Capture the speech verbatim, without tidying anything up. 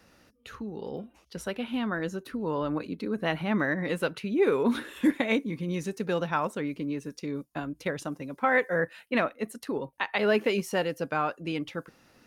tool, just like a hammer is a tool, and what you do with that hammer is up to you, right? You can use it to build a house, or you can use it to um, tear something apart, or, you know, it's a tool. I, I like that you said it's about the interpretation